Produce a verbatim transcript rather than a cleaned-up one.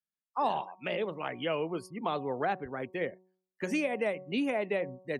Oh man, it was like, yo, it was you might as well rap it right there. Cause he had that he had that that